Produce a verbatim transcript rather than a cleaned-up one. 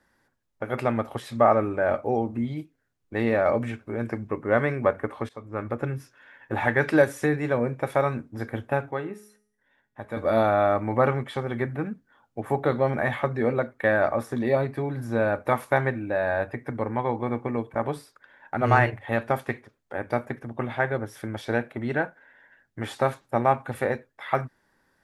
لغايه لما تخش بقى على ال أو أو بي اللي هي Object Oriented Programming. بعد كده تخش على Design Patterns. الحاجات الأساسية دي لو أنت فعلا ذاكرتها كويس هتبقى مبرمج شاطر جدا. وفكك بقى من اي حد يقول لك اصل الاي اي تولز بتعرف تعمل آه، تكتب برمجه والجو ده كله وبتاع. بص، انا معاك، امم. هي بتعرف تكتب، هي بتعرف تكتب كل حاجه، بس في المشاريع الكبيره مش هتعرف تطلعها بكفاءه حد